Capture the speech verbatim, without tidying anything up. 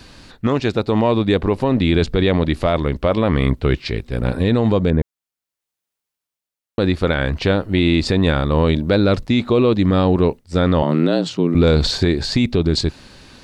Non c'è stato modo di approfondire, speriamo di farlo in Parlamento, eccetera. E non va bene. Di Francia vi segnalo il bell'articolo di Mauro Zanon sul sito del